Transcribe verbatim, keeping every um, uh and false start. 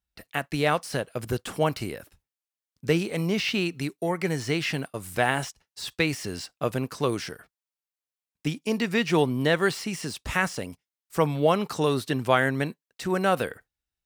at the outset of the twentieth. They initiate the organization of vast spaces of enclosure. The individual never ceases passing from one closed environment to another,